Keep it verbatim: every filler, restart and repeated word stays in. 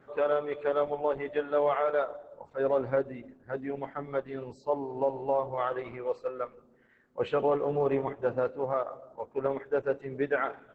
كلام كلام الله جل وعلا، وخير الهدي هدي محمد صلى الله عليه وسلم، وشر الأمور محدثاتها، وكل محدثة بدعة،